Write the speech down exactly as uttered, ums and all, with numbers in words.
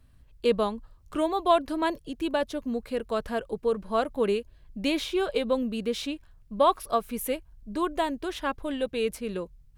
এবং ক্রমবর্ধমান ইতিবাচক মুখের কথার ওপর ভর করে দেশীয় এবং বিদেশী বক্স অফিসে দুর্দান্ত সাফল্য পেয়েছিল।